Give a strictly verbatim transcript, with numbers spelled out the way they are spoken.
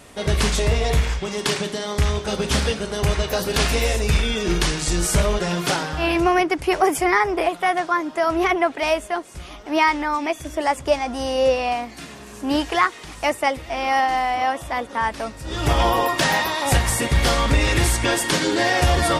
Il momento più emozionante è stato quando mi hanno preso, mi hanno messo sulla schiena di Nicla e ho, sal e ho saltato.